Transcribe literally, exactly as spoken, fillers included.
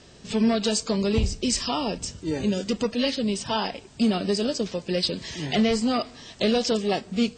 from not just Congolese, is hard. Yes. You know, the population is high. You know, there's a lot of population, yeah. and there's not a lot of like big